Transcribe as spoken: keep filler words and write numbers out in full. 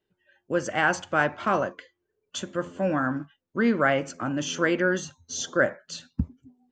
was asked by Pollock to perform rewrites on the Schrader's script.